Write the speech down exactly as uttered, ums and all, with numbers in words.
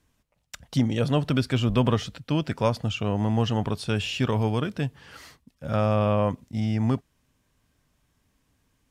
Тім, я знов тобі скажу, добре, що ти тут, і класно, що ми можемо про це щиро говорити. І ми